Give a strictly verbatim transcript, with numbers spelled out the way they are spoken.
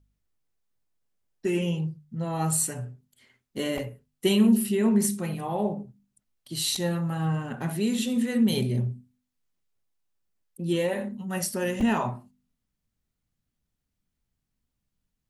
Tem, nossa, é, tem um filme espanhol que chama A Virgem Vermelha e é uma história real.